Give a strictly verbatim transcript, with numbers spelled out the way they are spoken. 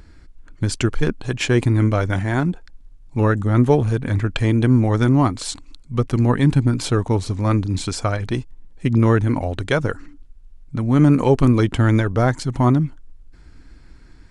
Mister Pitt had shaken him by the hand. Lord Grenville had entertained him more than once, but the more intimate circles of London society ignored him altogether. The women openly turned their backs upon him.